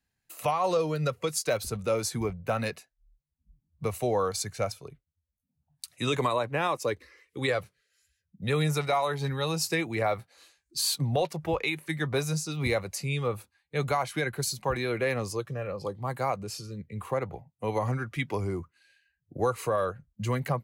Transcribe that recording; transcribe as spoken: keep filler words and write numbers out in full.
follow in the footsteps of those who have done it before successfully. You look at my life now, it's like we have millions of dollars in real estate. We have multiple eight-figure businesses. We have a team of, you know, gosh, we had a Christmas party the other day and I was looking at it. I was like, my God, this is incredible. Over one hundred people who work for our joint company